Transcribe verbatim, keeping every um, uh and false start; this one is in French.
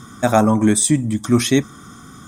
à l'angle sud du clocher.